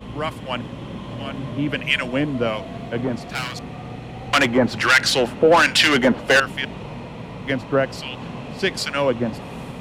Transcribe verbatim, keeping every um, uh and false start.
rough one, one even in a win though against Taos, one against Drexel, four and two against Fairfield, against Drexel, six and zero against